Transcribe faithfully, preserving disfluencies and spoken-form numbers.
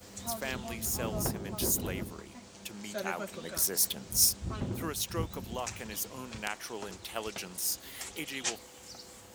His family sells him into slavery to mete out an existence. Through a stroke of luck and his own natural intelligence, A J will